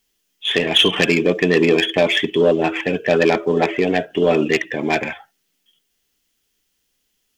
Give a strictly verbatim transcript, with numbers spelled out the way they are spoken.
Se ha sugerido que debió estar situada cerca de la población actual de Cámara.